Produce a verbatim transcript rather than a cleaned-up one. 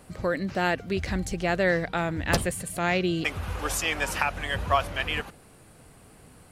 Important that we come together um, as a society. We're seeing this happening across many different